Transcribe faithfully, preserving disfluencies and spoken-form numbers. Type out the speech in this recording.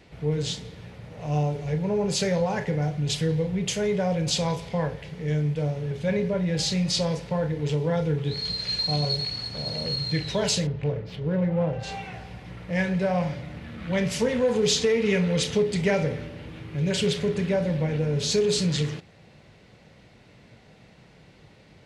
was, uh, I don't want to say a lack of atmosphere, but we trained out in South Park. And uh, if anybody has seen South Park, it was a rather de uh, uh, depressing place, it really was. And uh, when Three Rivers Stadium was put together, and this was put together by the citizens of